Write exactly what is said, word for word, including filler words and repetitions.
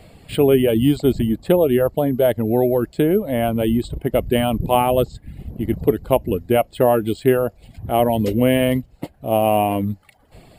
Actually uh, used as a utility airplane back in World War Two, and they used to pick up downed pilots. You could put a couple of depth charges here out on the wing. Um,